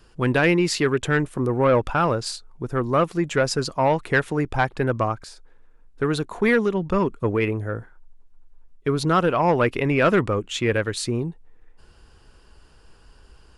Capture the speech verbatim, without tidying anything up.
When Dionysia returned from the royal palace, with her lovely dresses all carefully packed in a box, there was a queer little boat awaiting her. It was not at all like any other boat she had ever seen.